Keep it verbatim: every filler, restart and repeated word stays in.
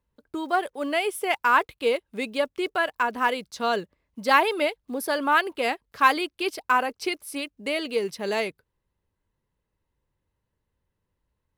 अक्टूबर उन्नैस सए आठ के विज्ञप्ति पर आधारित छल जाहिमे मुसलमानकेँ खाली किछु आरक्षित सीट देल गेल छलैक।